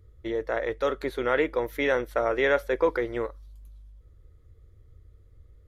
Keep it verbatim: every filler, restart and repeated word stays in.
eta etorkizunari konfidantza adierazteko keinua.